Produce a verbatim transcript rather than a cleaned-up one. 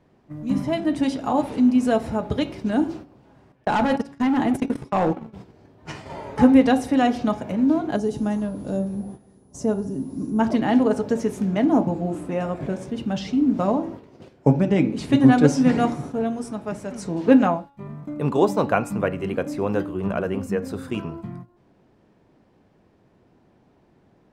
Mir fällt natürlich auf, in dieser Fabrik, ne, da arbeitet keine einzige Frau. Können wir das vielleicht noch ändern? Also ich meine, ähm, es ja, macht den Eindruck, als ob das jetzt ein Männerberuf wäre, plötzlich Maschinenbau. Unbedingt. Ich finde, da müssen wir noch, da muss noch was dazu. Genau. Im Großen und Ganzen war die Delegation der Grünen allerdings sehr zufrieden.